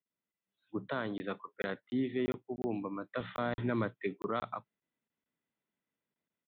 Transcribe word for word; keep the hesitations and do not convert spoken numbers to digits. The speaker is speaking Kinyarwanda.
gutangiza koperative yo kubumba amatafari n'amategura